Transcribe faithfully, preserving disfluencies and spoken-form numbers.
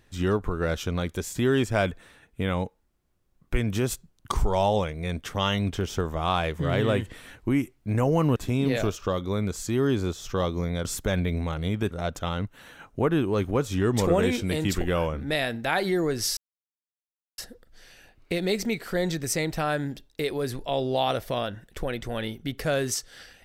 your progression. Like the series had, you know, been just crawling and trying to survive, right? Mm-hmm. Like we, no one with teams yeah. were struggling. The series is struggling at spending money at that time. What is like? What's your motivation to keep tw- it going? Man, that year was. It makes me cringe at the same time. It was a lot of fun, twenty twenty, because